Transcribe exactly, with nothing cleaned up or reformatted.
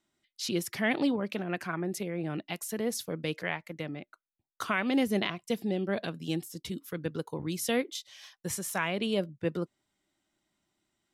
She is currently working on a commentary on Exodus for Baker Academic. Carmen is an active member of the Institute for Biblical Research, the Society of Biblical